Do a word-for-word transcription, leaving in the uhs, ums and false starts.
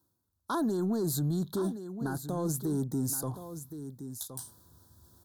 A na-enwe ezumike na Tọzdee dị nsọ.